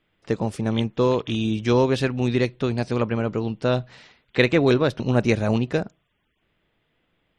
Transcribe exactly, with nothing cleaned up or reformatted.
de confinamiento. Y yo voy a ser muy directo, Ignacio, con la primera pregunta. ¿Cree que Huelva es una tierra única?